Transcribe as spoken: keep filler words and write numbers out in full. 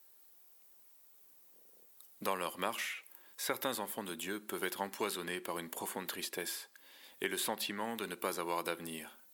Dans leur marche, certains enfants de Dieu peuvent être empoisonnés par une profonde tristesse et le sentiment de ne pas avoir d'avenir.